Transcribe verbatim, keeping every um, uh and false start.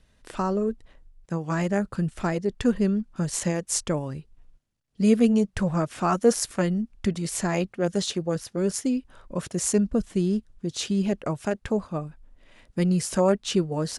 followed, the writer confided to him her sad story, leaving it to her father's friend to decide whether she was worthy of the sympathy which he had offered to her, when he thought she was